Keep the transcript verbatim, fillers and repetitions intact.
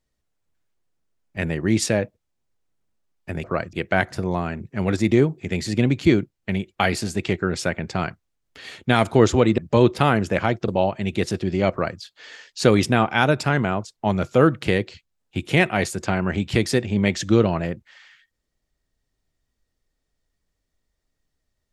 and they reset and they right, get back to the line. And what does he do? He thinks he's going to be cute, and he ices the kicker a second time. Now, of course, what he did both times, they hiked the ball and he gets it through the uprights. So he's now out of timeouts. On the third kick, he can't ice the timer. He kicks it. He makes good on it.